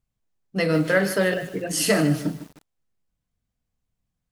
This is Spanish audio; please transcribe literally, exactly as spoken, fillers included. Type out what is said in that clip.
De control sobre la situación.